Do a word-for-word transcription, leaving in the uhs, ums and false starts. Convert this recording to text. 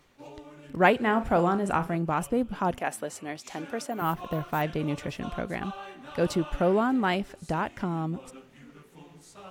Right now, Prolon is offering Boss Babe podcast listeners ten percent off their five-day nutrition program. Go to prolon life dot com